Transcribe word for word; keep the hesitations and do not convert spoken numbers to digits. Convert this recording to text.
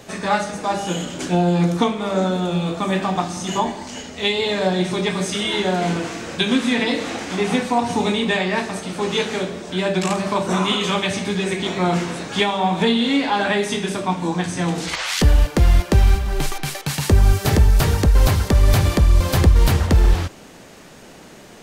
et cetera, ce qui se passe euh, comme, euh, comme étant participant. Et euh, il faut dire aussi euh, de mesurer les efforts fournis derrière, parce qu'il faut dire qu'il y a de grands efforts fournis. Je remercie toutes les équipes euh, qui ont veillé à la réussite de ce concours. Merci à vous.